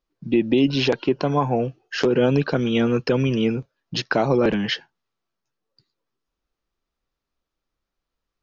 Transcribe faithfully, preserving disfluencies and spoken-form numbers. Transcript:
Bebê de jaqueta marrom chorando e caminhando até um menino de carro laranja.